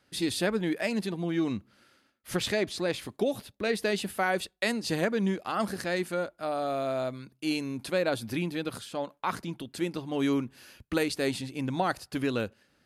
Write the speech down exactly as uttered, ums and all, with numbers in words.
Ze, ze hebben nu eenentwintig miljoen verscheept slash verkocht, PlayStation vijf's. En ze hebben nu aangegeven uh, in tweeduizend drieëntwintig zo'n achttien tot twintig miljoen PlayStations in de markt te willen